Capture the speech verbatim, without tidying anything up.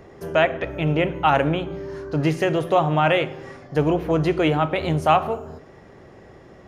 respect Indian army, तो जिससे दोस्तों हमारे जगरू फौजी को यहाँ पे इंसाफ